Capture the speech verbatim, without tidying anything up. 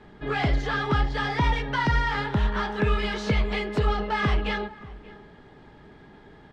Rich, I watch, I let it burn. I threw your shit into a bag and